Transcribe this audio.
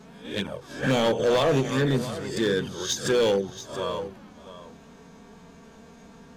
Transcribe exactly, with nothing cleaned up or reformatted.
You know, now a lot of the images we did were still. Um,